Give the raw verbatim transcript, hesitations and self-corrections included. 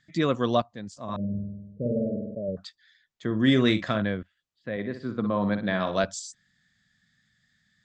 deal of reluctance on part to really kind of say, this is the moment now, let's